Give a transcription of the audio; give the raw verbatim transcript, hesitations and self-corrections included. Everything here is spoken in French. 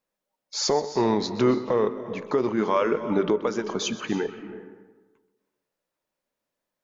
cent onze deux un du code rural ne doit pas être supprimé.